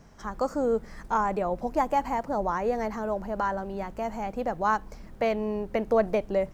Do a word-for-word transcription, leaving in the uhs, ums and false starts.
ค่ะก็คือเดี๋ยวพกยาแก้แพ้เผื่อไว้ยังไงทางโรงพยาบาลเรามียาแก้แพ้ที่แบบว่าเป็นเป็นตัวเด็ดเลย